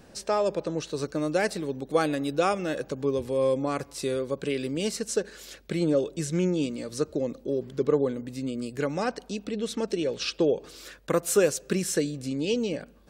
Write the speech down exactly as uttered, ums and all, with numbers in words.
Стало, потому что законодатель вот буквально недавно, это было в марте, в апреле месяце, принял изменения в закон об добровольном объединении громад и предусмотрел, что процесс присоединения